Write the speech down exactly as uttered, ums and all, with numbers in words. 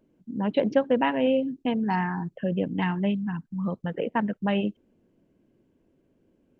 nói chuyện trước với bác ấy xem là thời điểm nào lên mà phù hợp mà dễ săn được mây.